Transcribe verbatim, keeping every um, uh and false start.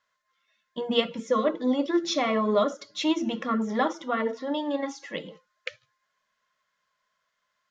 In the episode "Little Chao Lost", Cheese becomes lost while swimming in a stream.